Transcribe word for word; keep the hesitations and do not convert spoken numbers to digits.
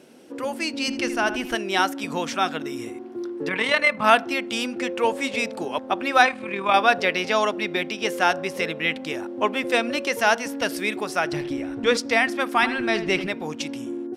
Trophy जीत के साथ ही संन्यास की घोषणा कर दी है। जडेजा ने भारतीय टीम की ट्रॉफी जीत को अपनी वाइफ रिवाबा जडेजा और अपनी बेटी के साथ भी सेलिब्रेट किया और अपनी फैमिली के साथ इस तस्वीर को साझा किया जो स्टैंड्स में फाइनल मैच देखने पहुंची थी।